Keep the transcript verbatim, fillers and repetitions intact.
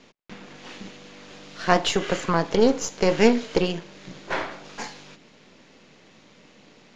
хочу посмотреть тв три